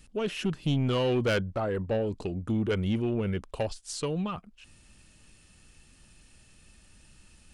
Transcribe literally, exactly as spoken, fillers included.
Why should he know that diabolical good and evil when it costs so much?